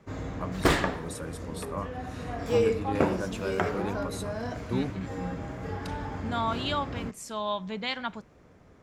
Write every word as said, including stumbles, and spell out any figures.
ha vissuto questa risposta. Quando direi cancellare l'errore del passato. Tu? No, io penso vedere una possibilità